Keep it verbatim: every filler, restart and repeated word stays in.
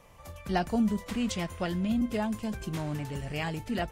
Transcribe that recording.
La conduttrice è attualmente anche al timone del reality La